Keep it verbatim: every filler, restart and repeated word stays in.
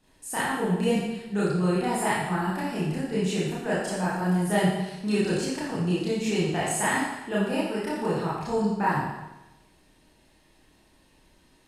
Xã vùng biên đổi mới đa dạng hóa các hình thức tuyên truyền pháp luật cho bà con nhân dân như tổ chức các hội nghị tuyên truyền tại xã, lồng ghép với các buổi họp thôn bản.